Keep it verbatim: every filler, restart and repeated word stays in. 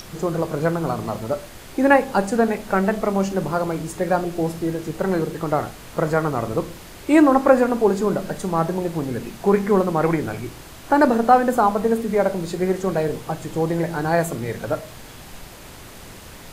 ുള്ള പ്രചരണങ്ങളാണ് നടന്നത്. ഇതിനായി അച്ചു തന്നെ കണ്ടന്റ് പ്രൊമോഷന്റെ ഭാഗമായി ഇൻസ്റ്റാഗ്രാമിൽ പോസ്റ്റ് ചെയ്ത ചിത്രങ്ങൾ ഉയർത്തിക്കൊണ്ടാണ് പ്രചരണം നടന്നതും. ഈ നുണപ്രചരണം പൊളിച്ചുകൊണ്ട് അച്ചു മാധ്യമങ്ങൾക്ക് മുന്നിലെത്തി കുറിക്കുള്ളെന്ന് മറുപടിയും നൽകി. തന്റെ ഭർത്താവിന്റെ സാമ്പത്തിക സ്ഥിതി അടക്കം വിശദീകരിച്ചുകൊണ്ടായിരുന്നു അച്ചു ചോദ്യങ്ങളെ അനായാസം നേരിട്ടത്.